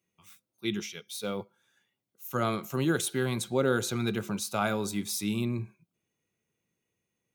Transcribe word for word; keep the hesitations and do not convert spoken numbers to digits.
leadership. So from, from your experience, what are some of the different styles you've seen?